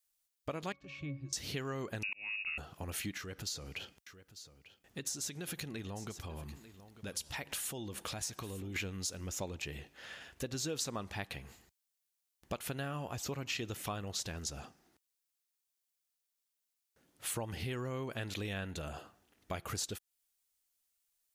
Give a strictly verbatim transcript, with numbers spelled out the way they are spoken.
But I'd like to share his hero and on a future episode. It's a significantly longer poem that's packed full of classical allusions and mythology that deserves some unpacking. But for now, I thought I'd share the final stanza. From Hero and Leander by Christopher